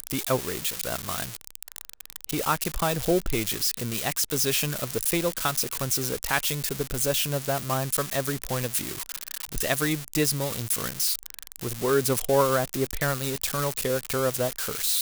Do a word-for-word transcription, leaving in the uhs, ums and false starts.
The outrage of that mime. He occupied whole pages in the exposition of the fatal consequences attaching to the possession of that mine from every point of view, with every dismal inference, with words of horror at the apparently eternal character of that curse,